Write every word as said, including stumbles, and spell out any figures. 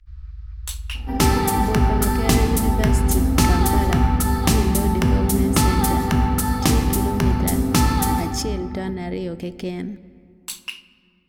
Boma ma University Kampala Illo Development Center tye kilomita acel taun aryo keken.